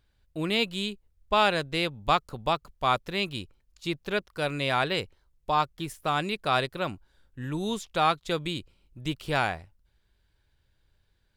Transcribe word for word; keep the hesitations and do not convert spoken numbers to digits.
उ'नें गी भारत दे बक्ख-बक्ख पात्रें गी चित्रत करने आह्‌ले पाकिस्तानी कार्यक्रम लूज़ टाक च बी दिक्खेआ ऐ।